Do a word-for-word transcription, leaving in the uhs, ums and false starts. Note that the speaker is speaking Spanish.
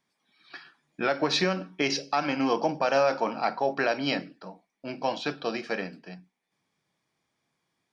La cohesión es a menudo comparada con acoplamiento, un concepto diferente.